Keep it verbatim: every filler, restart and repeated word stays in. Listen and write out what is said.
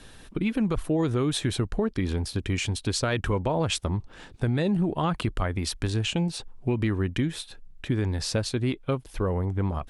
But even before those who support these institutions decide to abolish them, the men who occupy these positions will be reduced to the necessity of throwing them up.